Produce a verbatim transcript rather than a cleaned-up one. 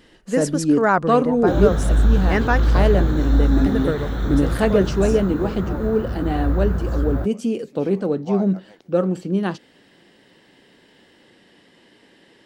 This was corroborated by Wilson and by حالة من من الخجل شوية إن الواحد يقول أنا والدي أو والدتي اضطريت أوديهم دار مسنين عشان